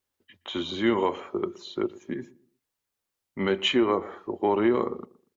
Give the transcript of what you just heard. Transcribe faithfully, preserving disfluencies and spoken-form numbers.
Yettezzi ɣef tsertit mačči ɣef tɣuri.